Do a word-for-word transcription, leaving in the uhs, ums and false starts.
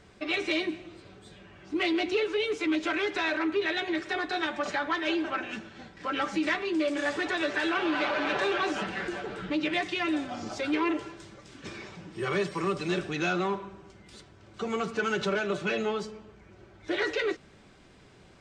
Me metí el frin, se me chorreó, esta, rompí la lámina que estaba toda pues aguada ahí por, por lo oxidado y me, me raspé todo el talón y de, de todo más me llevé aquí al señor. Ya ves, por no tener cuidado, ¿cómo no se te van a chorrear los frenos? Pero es que me...